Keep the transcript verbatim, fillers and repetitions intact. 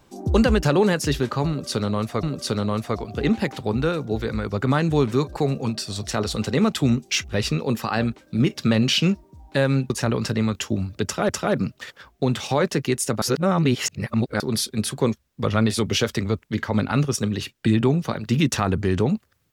Und damit hallo und herzlich willkommen zu einer neuen Folge, zu einer neuen Folge unserer Impact-Runde, wo wir immer über Gemeinwohl, Wirkung und soziales Unternehmertum sprechen und vor allem mit Menschen ähm, soziale Unternehmertum betreiben. Und heute geht es dabei, was uns in Zukunft wahrscheinlich so beschäftigen wird wie kaum ein anderes, nämlich Bildung, vor allem digitale Bildung.